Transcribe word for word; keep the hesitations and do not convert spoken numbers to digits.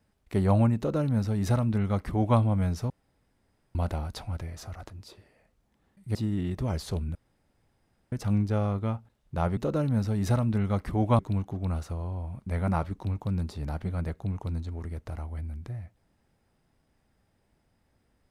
영혼이 떠달면서 이 사람들과 교감하면서 마다 청와대에서라든지 지도 알 수 없는 장자가 나비 떠달면서 이 사람들과 교감 꿈을 꾸고 나서 내가 나비 꿈을 꿨는지 나비가 내 꿈을 꿨는지 모르겠다라고 했는데